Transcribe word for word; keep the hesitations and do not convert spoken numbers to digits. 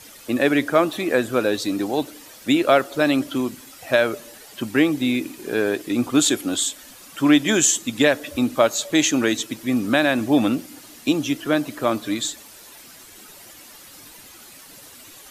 In every country as well as in the world, we are planning to have to bring the uh, inclusiveness to reduce the gap in participation rates between men and women in G twenty countries